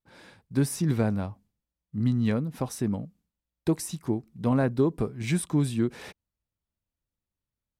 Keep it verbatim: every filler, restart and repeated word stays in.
de Sylvana. Mignonne, forcément. Toxico, dans la dope jusqu'aux yeux.